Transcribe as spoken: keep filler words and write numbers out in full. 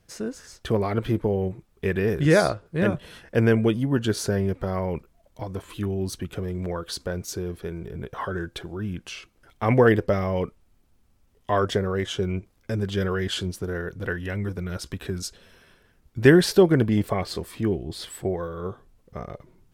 To a lot of people, it is. Yeah, yeah. And, and then what you were just saying about all the fuels becoming more expensive and, and harder to reach. I'm worried about our generation and the generations that are that are younger than us, because there's still going to be fossil fuels for uh,